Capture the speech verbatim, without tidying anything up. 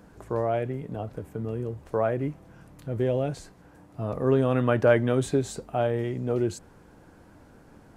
variety, not the familial variety of A L S. Uh, early on in my diagnosis, I noticed